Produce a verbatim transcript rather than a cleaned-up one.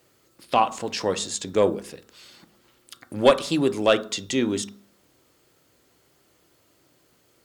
thoughtful choices to go with it. What he would like to do is